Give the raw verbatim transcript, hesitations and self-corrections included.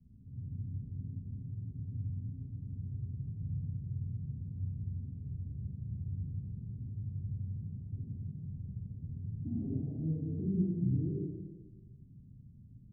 Oh, that will pretty much do it.